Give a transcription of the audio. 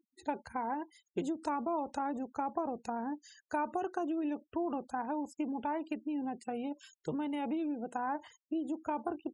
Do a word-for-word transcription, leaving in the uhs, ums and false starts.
रखा है। ये जो तांबा होता है, जो कॉपर होता है, कॉपर का जो इलेक्ट्रोड होता है उसकी मोटाई कितनी होना चाहिए, तो मैंने अभी भी बताया कि जो कॉपर की